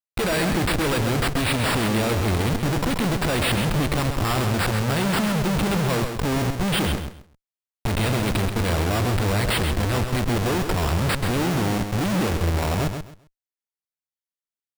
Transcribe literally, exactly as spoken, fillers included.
G'day, it's Bill Edwards, Business C E O here, with a quick invitation to become part of this amazing beacon of hope called Vision. Together we can put our love into action to help people of all kinds build or rebuild their life